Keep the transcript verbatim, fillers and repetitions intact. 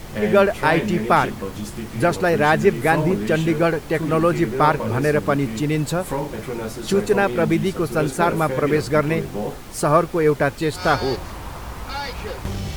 Chandigarh IT park, जसलाई Rajiv Gandhi Chandigarh technology park भनेर पनि चिनिन्छ, सूचना प्रविधिको संसारमा प्रवेश गर्ने सहरको एउटा चेष्टा हो।